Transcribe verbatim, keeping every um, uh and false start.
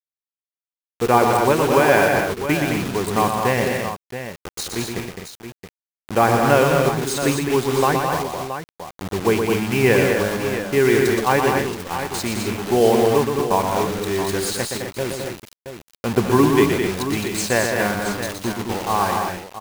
But I was well aware that the being was not dead, but sleeping. And I have known that the sleep was a light one, and the waking near when the period of idleness I had seen the drawn look upon Moses' ascetic face, and the brooding of his deep set and inscrutable eye.